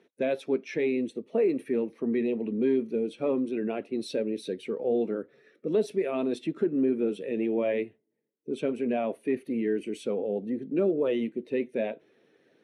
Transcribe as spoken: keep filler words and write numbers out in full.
That's what changed the playing field from being able to move those homes that are nineteen seventy-six or older. But let's be honest, you couldn't move those anyway. Those homes are now fifty years or so old. You could, no way you could take that